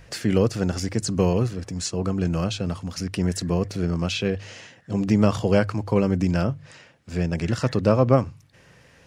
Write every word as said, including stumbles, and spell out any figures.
תפילות ונחזיק אצבעות, ותמסור גם לנועה שאנחנו מחזיקים אצבעות, וממש עומדים מאחוריה כמו כל המדינה, ונגיד לך תודה רבה.